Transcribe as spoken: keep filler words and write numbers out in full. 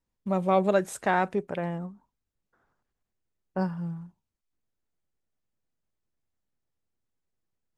Uma válvula de escape para ela. Aham.